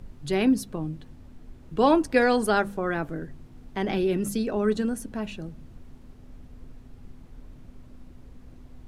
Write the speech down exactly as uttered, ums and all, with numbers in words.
James Bond. Bond Girls Are Forever. An A M C original special.